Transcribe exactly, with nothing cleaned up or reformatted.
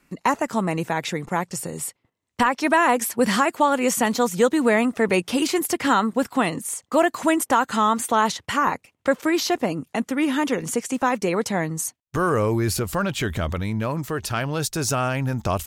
and ethical manufacturing practices. Pack your bags with high-quality essentials you'll be wearing for vacations to come with Quince. Go to quince.com slash pack for free shipping and three sixty-five day returns. Burrow is a furniture company known for timeless design and thoughtful